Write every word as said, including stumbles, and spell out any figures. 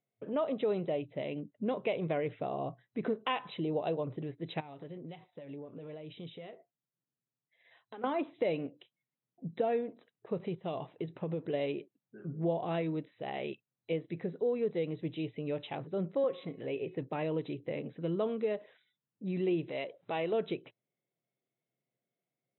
not enjoying dating, not getting very far, because actually what I wanted was the child. I didn't necessarily want the relationship. And I think don't put it off is probably what I would say, is because all you're doing is reducing your chances. Unfortunately, it's a biology thing. So the longer you leave it, biologically,